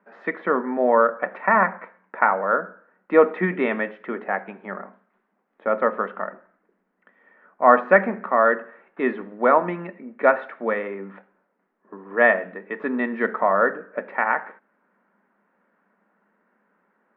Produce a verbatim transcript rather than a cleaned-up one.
a six or more attack power, deal two damage to attacking hero. So that's our first card. Our second card is Whelming Gust Wave Red. It's a ninja card, attack.